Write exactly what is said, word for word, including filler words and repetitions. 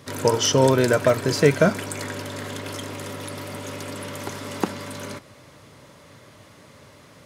por sobre la parte seca.